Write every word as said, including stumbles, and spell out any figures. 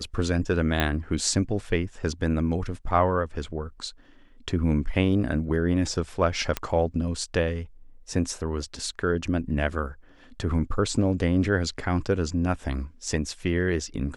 presented a man whose simple faith has been the motive power of his works, to whom pain and weariness of flesh have called no stay, since there was discouragement never, to whom personal danger has counted as nothing, since fear is inconceivable.